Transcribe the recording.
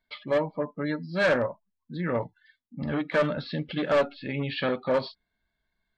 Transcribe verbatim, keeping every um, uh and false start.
flow for period zero. zero. We can simply add initial cost